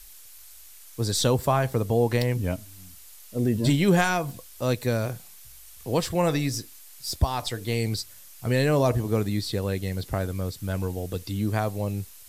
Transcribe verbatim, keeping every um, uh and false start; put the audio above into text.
was it SoFi for the bowl game? Yeah. Allegiant. Do you have like a which one of these spots or games? I mean, I know a lot of people go to the U C L A game as probably the most memorable, but do you have one